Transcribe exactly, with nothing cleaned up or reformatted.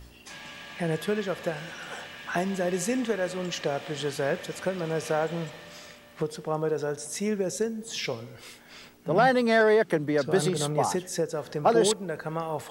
Ja, natürlich, auf der einen Seite sind wir das unsterbliche Selbst. Jetzt könnte man ja sagen, wozu brauchen wir das als Ziel? Wir sind es schon. The landing area can be a busy spot. Hier sitzt jetzt auf dem Boden, da kann man auch